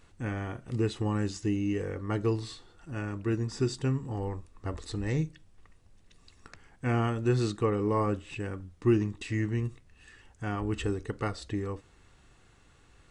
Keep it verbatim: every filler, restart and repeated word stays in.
Uh, this one is the uh, Meggel's uh, breathing system, or Mapleson A. Uh, this has got a large uh, breathing tubing uh, which has a capacity of